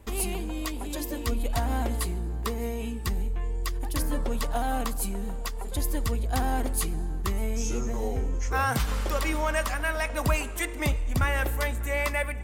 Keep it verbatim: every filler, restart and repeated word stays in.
I trust the way your attitude, baby. I trust the way your attitude. I trust the way your attitude, baby. Uh, Toby wanna kinda like the way you treat me. You might have friends there and everything.